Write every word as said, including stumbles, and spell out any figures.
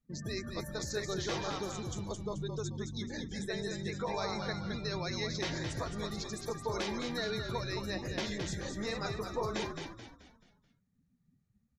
Zdyk od starszego zioma dorzucił ozdoby do szpyki. Widzę nie zbiegła i tak minęła jesień. Spadły liście z topoli, minęły kolejne i już nie ma topoli.